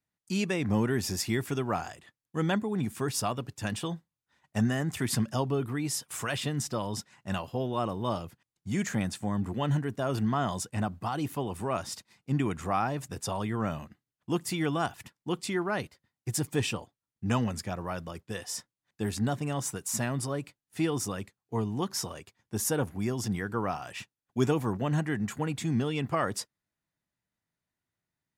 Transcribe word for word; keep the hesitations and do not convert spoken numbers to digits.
eBay Motors is here for the ride. Remember when you first saw the potential? And then through some elbow grease, fresh installs, and a whole lot of love, you transformed one hundred thousand miles and a body full of rust into a drive that's all your own. Look to your left. Look to your right. It's official. No one's got a ride like this. There's nothing else that sounds like, feels like, or looks like the set of wheels in your garage. With over one hundred twenty-two million parts,